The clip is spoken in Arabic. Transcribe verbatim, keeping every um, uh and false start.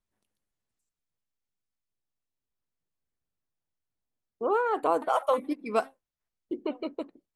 واه تقعد تقطم فيكي بقى.